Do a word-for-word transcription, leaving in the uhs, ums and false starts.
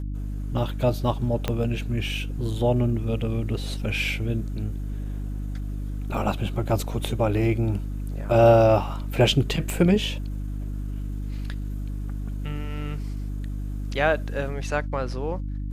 Nach, ganz nach dem Motto, wenn ich mich sonnen würde, würde es verschwinden. Aber lass mich mal ganz kurz überlegen. Ja. Äh, vielleicht ein Tipp für mich? Ja, ähm, ich sag mal so,